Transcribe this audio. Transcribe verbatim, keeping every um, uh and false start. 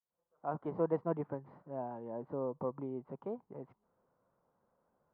Okay, so there's no difference. Yeah, yeah. So probably it's okay. It's